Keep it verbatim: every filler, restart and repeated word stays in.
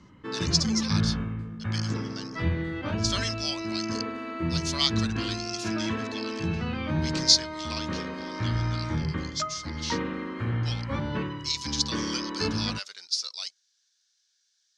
N X T's had a bit of a momentum. It's very important, right, that, like, for our credibility, if indeed we've got any, we can say we like it while knowing that a lot of it is trash. But even just a little bit of hard evidence that, like,